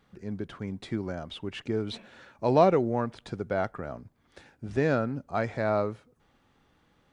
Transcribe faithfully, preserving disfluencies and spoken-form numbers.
in between two lamps, which gives a lot of warmth to the background. Then I have